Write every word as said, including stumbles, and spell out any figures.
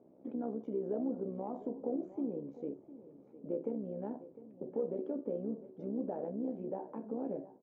que nós utilizamos o nosso consciente. Determina o poder que eu tenho de mudar a minha vida agora.